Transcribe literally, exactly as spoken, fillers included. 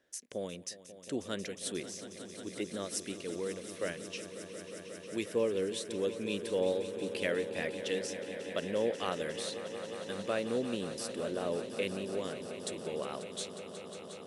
Point two hundred Swiss, who did not speak a word of French, with orders to admit all who carried packages, but no others, and by no means to allow anyone to go out.